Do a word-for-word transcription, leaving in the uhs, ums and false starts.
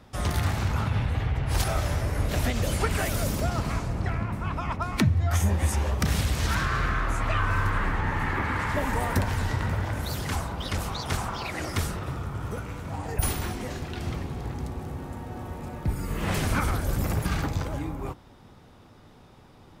Defender, quickly! Crucial. Bombarder.